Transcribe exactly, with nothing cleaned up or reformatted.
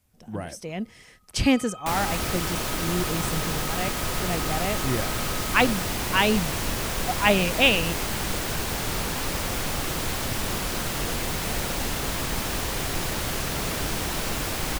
to right. understand. Chances are I could just be asymptomatic when I get it. Yeah. I, I, I, A,